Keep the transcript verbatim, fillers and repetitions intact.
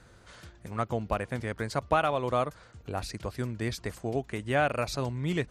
en una comparecencia de prensa para valorar la situación de este fuego que ya ha arrasado mil hectáreas